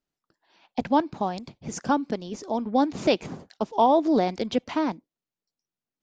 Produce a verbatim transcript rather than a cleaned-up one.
At one point, his companies owned one-sixth of all the land in Japan.